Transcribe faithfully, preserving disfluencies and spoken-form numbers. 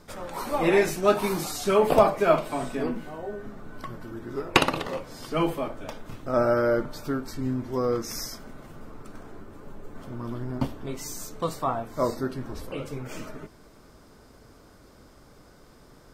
It is looking so fucked up, Pumpkin. Have to redo that. So fucked up. Uh, thirteen plus. What am I looking at? Makes plus five. Oh, thirteen plus five. eighteen.